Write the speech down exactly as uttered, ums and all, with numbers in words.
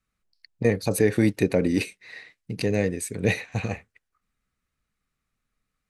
ね、風吹いてたりいけないですよね。はい。